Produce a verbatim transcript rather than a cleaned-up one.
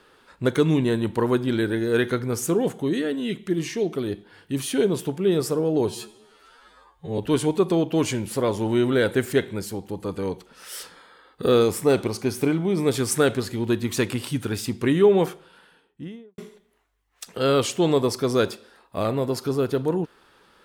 Накануне они проводили рекогносцировку, и они их перещелкали, и все, и наступление сорвалось. Вот, то есть вот это вот очень сразу выявляет эффектность вот, вот этой вот э, снайперской стрельбы, значит, снайперских вот этих всяких хитростей, приемов. И э, что надо сказать? А надо сказать об оружии.